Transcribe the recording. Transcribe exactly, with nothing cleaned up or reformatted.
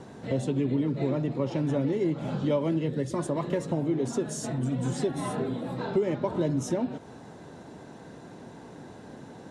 euh, se dérouler au courant des prochaines années et il y aura une réflexion à savoir qu'est-ce qu'on veut le site, du, du site, peu importe la mission.